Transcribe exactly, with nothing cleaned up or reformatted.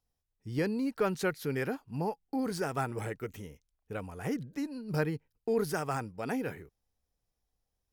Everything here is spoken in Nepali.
यन्नी कन्सर्ट सुनेर म ऊर्जावान भएको थिएँ र मलाई दिनभरि ऊर्जावान बनाइरह्यो।